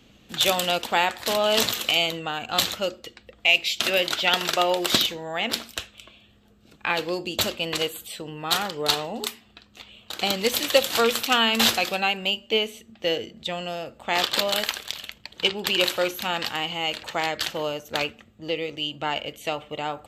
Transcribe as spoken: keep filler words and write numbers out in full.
Jonah crab claws and my uncooked extra jumbo shrimp. I will be cooking this tomorrow. And this is the first time, like when I make this, the Jonah crab claws, it will be the first time I had crab claws, like literally by itself without